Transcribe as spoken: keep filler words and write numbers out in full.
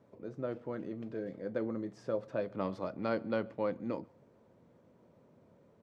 There's no point even doing it. They wanted me to self-tape, and I was like, nope, no point, not